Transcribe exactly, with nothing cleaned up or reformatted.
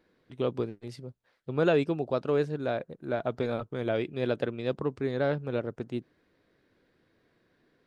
Película buenísima. Yo me la vi como cuatro veces, la, la, apenas me la vi, me la terminé por primera vez, me la repetí